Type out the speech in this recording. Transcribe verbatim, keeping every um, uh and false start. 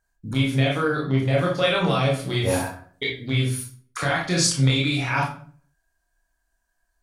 we've never we've never played them live. We've yeah. we've practiced maybe half